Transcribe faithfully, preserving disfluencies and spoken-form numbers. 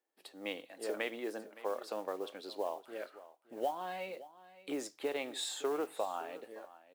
to me, and yeah. so maybe isn't for some of our listeners as well. Yeah. Why is getting certified yeah.